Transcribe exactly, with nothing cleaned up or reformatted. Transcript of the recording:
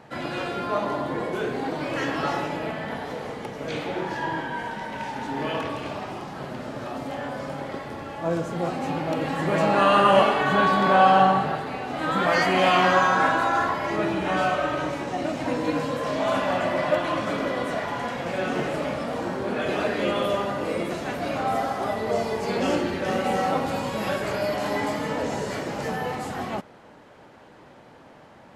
아유, 수고, 수고하셨습니다. 수고하셨습니다. 고생 많으세요.